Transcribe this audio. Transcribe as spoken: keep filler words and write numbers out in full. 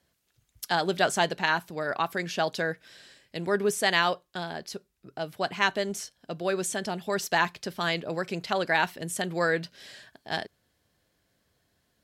uh, lived outside the path were offering shelter, and word was sent out uh, to, of what happened. A boy was sent on horseback to find a working telegraph and send word. Uh,